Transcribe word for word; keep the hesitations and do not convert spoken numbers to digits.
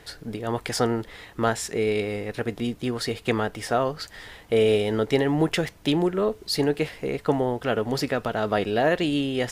digamos que son más eh, repetitivos y esquematizados, eh, no tienen mucho estímulo, sino que es, es como, claro, música para bailar y